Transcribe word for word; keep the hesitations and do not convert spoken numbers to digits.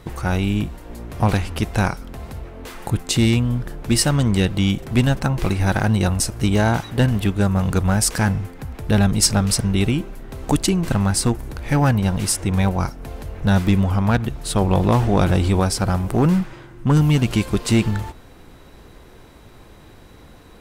disukai oleh kita. Kucing bisa menjadi binatang peliharaan yang setia dan juga menggemaskan. Dalam Islam sendiri, kucing termasuk hewan yang istimewa. Nabi Muhammad shallallahu alaihi wasallam pun memiliki kucing.